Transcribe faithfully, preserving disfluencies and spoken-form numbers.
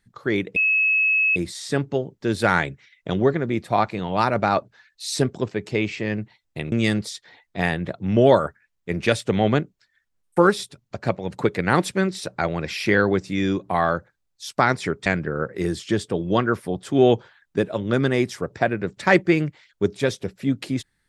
create a, a simple design. And we're going to be talking a lot about simplification and convenience and more in just a moment. First, a couple of quick announcements. I want to share with you our sponsor tender is just a wonderful tool that eliminates repetitive typing with just a few keys.